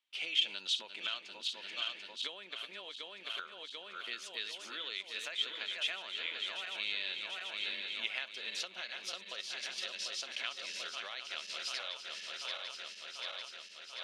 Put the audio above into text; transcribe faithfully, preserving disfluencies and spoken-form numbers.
Location in the Smoky Mountains. Smoky Mountains. Going to going going to going is is really it's actually kind of challenging, and you have to. And sometimes in some places, in some counties, they're dry counties. So.